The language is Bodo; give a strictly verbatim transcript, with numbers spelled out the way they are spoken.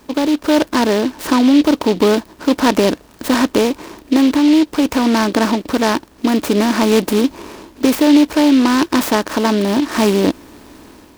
सावगारिफोर आरो सावमुंफोरखौबो होफादेर जाहाथे नोंथांनि फैथावना ग्राहकफोरा मोनथिनो हायो दि बिसोरनिफ्राय मा आसा खालामनो हायो।